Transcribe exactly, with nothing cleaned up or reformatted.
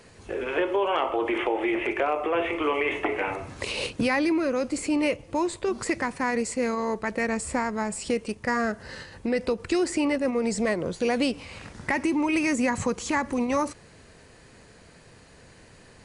Δεν μπορώ να πω ότι φοβήθηκα, απλά συγκλονίστηκα. Η άλλη μου ερώτηση είναι πώς το ξεκαθάρισε ο πατέρας Σάββας σχετικά με το ποιος είναι δαιμονισμένος. Δηλαδή, κάτι μου έλεγες για φωτιά που νιώθω.